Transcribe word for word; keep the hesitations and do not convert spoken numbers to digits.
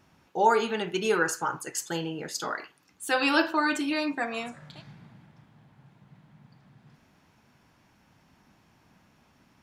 or even a video response explaining your story. So we look forward to hearing from you.